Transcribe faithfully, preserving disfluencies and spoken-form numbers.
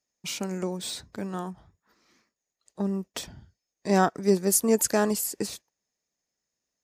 schon los, genau. Und ja, wir wissen jetzt gar nicht, ich